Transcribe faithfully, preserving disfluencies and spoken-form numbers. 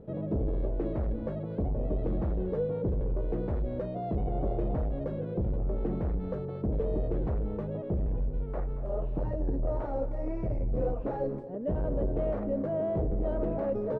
أنا مليت من جرحك